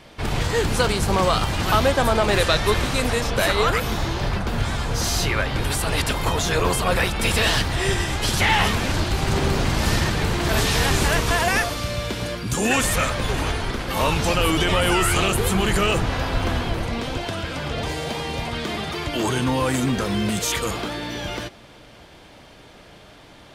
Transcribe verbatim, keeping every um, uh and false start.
ザビー様は飴玉舐めればご機嫌でしたよ。死は許さねえと小十郎様が言っていた。引け。どうした？半端な腕前を晒すつもりか？俺の歩んだ道か。